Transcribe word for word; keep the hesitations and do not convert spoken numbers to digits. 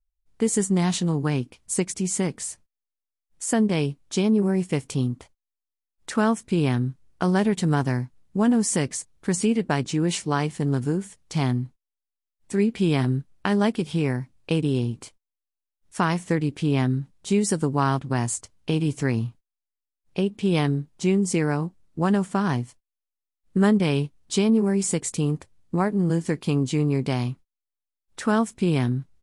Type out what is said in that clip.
This is National Wake, sixty-six. Sunday, January fifteenth. twelve p m, A Letter to Mother, one oh six, preceded by Jewish Life in Lviv, ten. three p m, I Like It Here, eighty-eight. five thirty p m, Jews of the Wild West, eighty-three. eight p m, June zeroth, one oh five. Monday, January sixteenth, Martin Luther King Junior Day. twelve p m,